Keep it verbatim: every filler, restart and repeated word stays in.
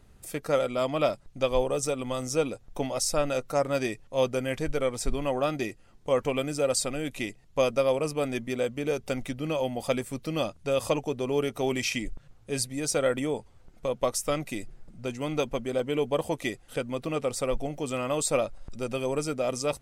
فکر لامله دغه ورځ لمانځل کوم اسانه کار نه دی او د نیټې در رسیدونه وړاندې په ټولنیزو رسنیو کې په دغه ورځ باندې بیلابیل تنقیدونه او مخالفتونه د خلکو د لوري کولی شي. اس بي اس رادیو په پاکستان کې د ژوند په بیلابیلو برخو کې خدماتونه تر سره کوونکو زنانو سره د دغه ورځ د ارزښت